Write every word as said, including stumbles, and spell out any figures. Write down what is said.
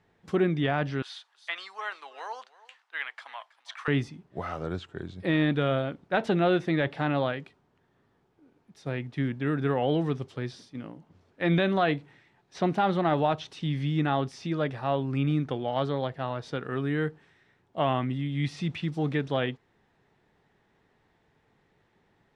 put in the address anywhere in the world, they're going to come up. It's crazy. Wow, that is crazy. And uh, that's another thing that kind of like, it's like, dude, they're they're all over the place, you know. And then like, sometimes when I watch T V and I would see like how lenient the laws are, like how I said earlier, um, you, you see people get like,